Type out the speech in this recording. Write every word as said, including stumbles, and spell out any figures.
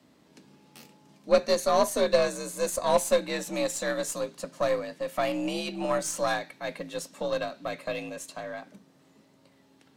What this also does is this also gives me a service loop to play with. If I need more slack, I could just pull it up by cutting this tie wrap.